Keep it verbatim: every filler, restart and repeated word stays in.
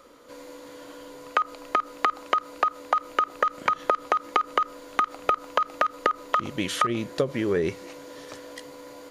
G B three W A.